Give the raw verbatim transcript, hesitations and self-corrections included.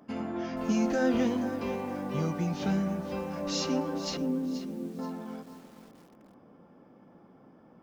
一个人有缤纷心情。